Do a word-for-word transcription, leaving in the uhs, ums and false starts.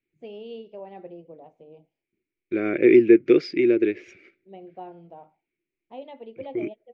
Sí, qué buena película, sí. La Evil Dead dos y la tres. Me encanta. Hay una película que vi hace